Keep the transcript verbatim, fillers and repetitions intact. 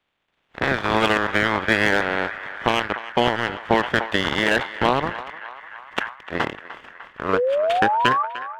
Here's a little review of the uh, Honda Foreman four fifty E S model. The electric shifter.